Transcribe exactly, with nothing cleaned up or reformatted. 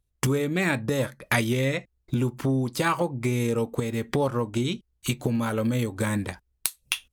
Dwe me adek aye lupur cako gero kwede potogi I kumalo me Uganda.